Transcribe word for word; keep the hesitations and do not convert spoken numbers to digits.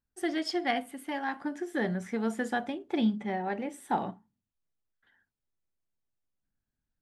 você já tivesse, sei lá quantos anos, que você só tem trinta, olha só.